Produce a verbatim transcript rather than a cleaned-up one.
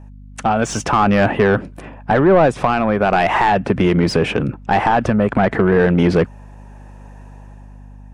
Uh, this is Tanya here. I realized finally that I had to be a musician. I had to make my career in music.